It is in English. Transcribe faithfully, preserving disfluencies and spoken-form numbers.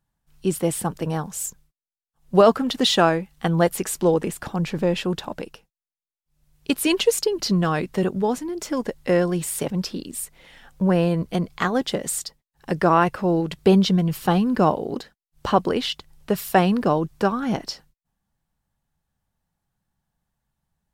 Is there something else? Welcome to the show, and let's explore this controversial topic. It's interesting to note that it wasn't until the early seventies when an allergist, a guy called Benjamin Feingold, published the Feingold Diet.